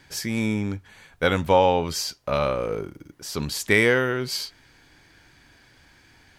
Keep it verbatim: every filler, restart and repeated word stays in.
scene that involves uh, some stairs.